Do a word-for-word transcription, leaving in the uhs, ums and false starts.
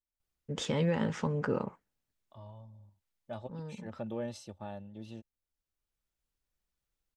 田园风格。哦，然后也是嗯，很多人喜欢，尤其是